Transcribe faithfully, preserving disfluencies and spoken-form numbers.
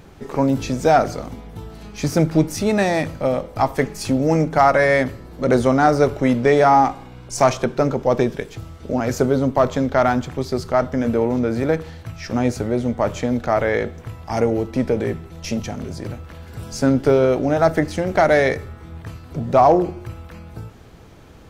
Cronicizează și sunt puține uh, afecțiuni care rezonează cu ideea să așteptăm că poate îi trece. Una e să vezi un pacient care a început să scarpine de o lună de zile și una e să vezi un pacient care are o otită de cinci ani de zile. Sunt uh, unele afecțiuni care dau